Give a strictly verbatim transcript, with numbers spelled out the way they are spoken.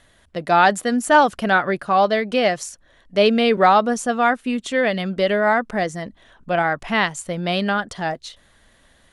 The gods themselves cannot recall their gifts. They may rob us of our future and embitter our present, but our past they may not touch.